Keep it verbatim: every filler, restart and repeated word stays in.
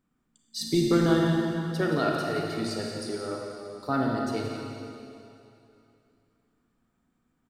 Speed burn nine, turn left heading two seven zero, climb and maintain.